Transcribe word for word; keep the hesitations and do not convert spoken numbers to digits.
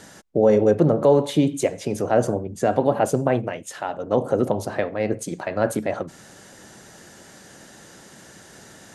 我也我也不能够去讲清楚它是什么名字啊。不过它是卖奶茶的，然后可是同时还有卖一个鸡排，那鸡排很